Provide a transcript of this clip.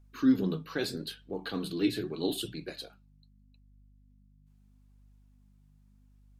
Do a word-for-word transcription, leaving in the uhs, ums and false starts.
prove on the present, what comes later will also be better.